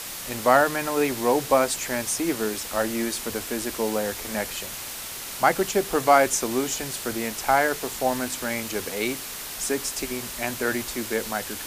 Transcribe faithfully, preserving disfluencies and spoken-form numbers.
Environmentally robust transceivers are used for the physical layer connection. Microchip provides solutions for the entire performance range of eight, sixteen, and thirty-two bit microcontrollers.